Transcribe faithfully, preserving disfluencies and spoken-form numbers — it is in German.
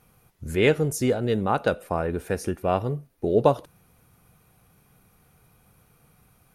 Während sie an den Marterpfahl gefesselt waren, beobachteten